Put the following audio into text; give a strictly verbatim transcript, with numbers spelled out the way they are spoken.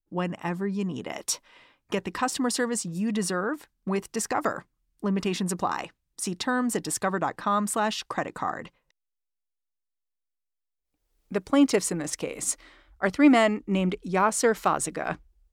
whenever you need it. Get the customer service you deserve with Discover. Limitations apply. See terms at discover.com slash credit card. The plaintiffs in this case are three men named Yasser Fazaga,